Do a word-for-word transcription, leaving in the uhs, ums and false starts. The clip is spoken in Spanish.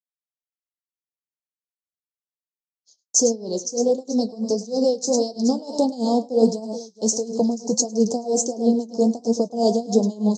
Chévere, chévere lo que me cuentas. Yo de hecho voy a, no lo he planeado, pero ya estoy como escuchando y cada vez que alguien me cuenta que fue para allá, yo me emociono